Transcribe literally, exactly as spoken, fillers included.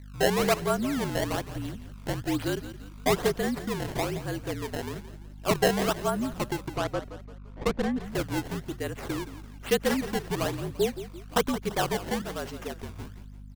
بین الاقوامی مطالعات کی کمپیوٹر اور شطرنج کے مسائل حل کرنے والے اور بین الاقوامی خط کتابت شطرنج فیڈریشن کی طرف سے شطرنج کے کھلاڑیوں کو خط و کتابت سے نوازے جاتے ہیں۔